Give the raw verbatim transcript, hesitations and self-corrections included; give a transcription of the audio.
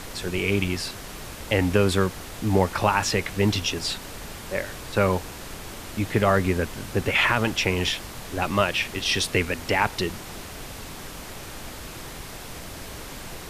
or the eighties, and those are more classic vintages there. So you could argue that that they haven't changed that much. It's just they've adapted.